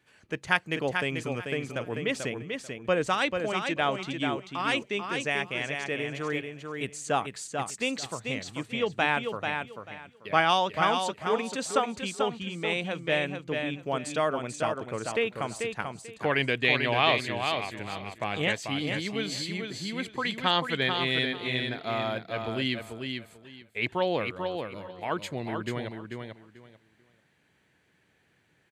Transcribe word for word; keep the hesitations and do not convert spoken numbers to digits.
the technical, the technical things and the things, things that were missing. That missing. But as I but pointed, as I pointed out to you, out to you I think the Zach Annexstad injury, injury, it sucks. It, sucks. it stinks, for, stinks him. for him. You feel bad for him. For him. Yeah. By all accounts, By all according accounts, to some people, he may have been the week one starter when South Dakota State comes to town. According to Daniel House, who's often on this podcast, he was he was pretty confident in in I believe April or March when we were doing we were doing.